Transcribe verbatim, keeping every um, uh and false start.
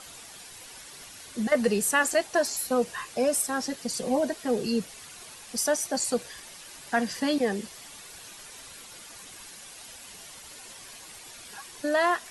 بدري الساعة ستة الصبح. ايه الساعة ستة الصبح؟ هو ده التوقيت، الساعة ستة الصبح حرفيا. لا